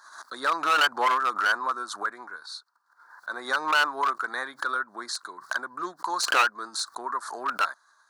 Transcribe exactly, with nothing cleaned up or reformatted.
A young girl had borrowed her grandmother's wedding dress, and a young man wore a canary-colored waistcoat and a blue Coast Guardman's coat of old dye.